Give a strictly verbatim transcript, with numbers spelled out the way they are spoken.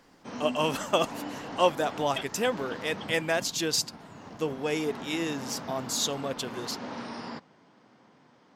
of, of, of that block of timber. And, and that's just the way it is on so much of this